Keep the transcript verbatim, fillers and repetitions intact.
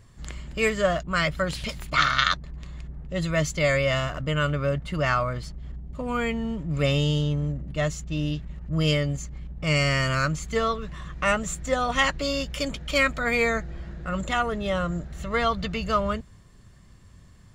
Here's a, my first pit stop. There's a rest area. I've been on the road two hours. Pouring rain, gusty winds, and I'm still, I'm still happy camper here. I'm telling you, I'm thrilled to be going.